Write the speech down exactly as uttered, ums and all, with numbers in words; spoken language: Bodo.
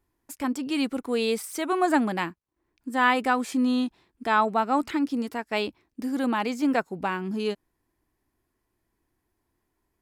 राजखान्थिगिरिफोरखौ एसेबो मोजां मोना, जाय गावसिनि गावबा गाव थांखिनि थाखाय धोरोमारि जिंगाखौ बांहोयो।